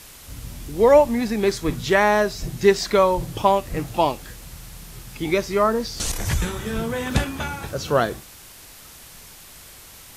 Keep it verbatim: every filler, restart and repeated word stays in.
World music mixed with jazz, disco, punk, and funk. Can you guess the artist? Do you remember? That's right.